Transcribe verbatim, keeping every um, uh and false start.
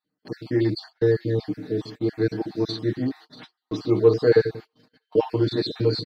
उसके Facebook post की थी। उसके ऊपर से